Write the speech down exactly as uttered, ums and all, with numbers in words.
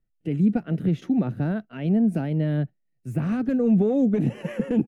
der liebe André Schumacher einen seiner sagenumwogenen